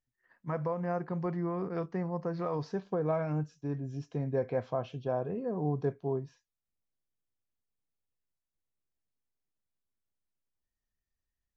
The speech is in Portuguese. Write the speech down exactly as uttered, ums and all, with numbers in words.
Mas Balneário Camboriú, eu tenho vontade de ir lá. Você foi lá antes deles estender aqui a faixa de areia ou depois?